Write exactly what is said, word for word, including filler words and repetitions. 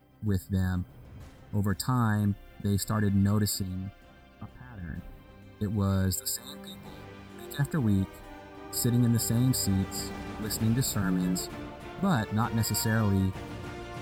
with them, over time, they started noticing a pattern. It was the same people, week after week, sitting in the same seats, listening to sermons, but not necessarily